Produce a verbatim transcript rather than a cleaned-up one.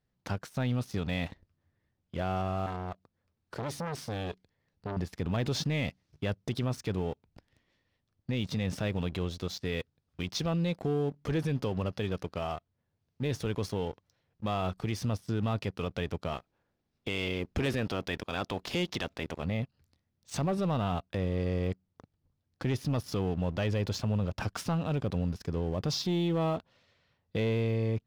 たくさんいますよね。いやー、クリスマスなんですけど、毎年ね、やってきますけど、ね、一年最後の行事として、一番ね、こう、プレゼントをもらったりだとか、ね、それこそ、まあ、クリスマスマーケットだったりとか、えー、プレゼントだったりとかね、あとケーキだったりとかね、様々な、えー、クリスマスをもう題材としたものがたくさんあるかと思うんですけど、私は、えー、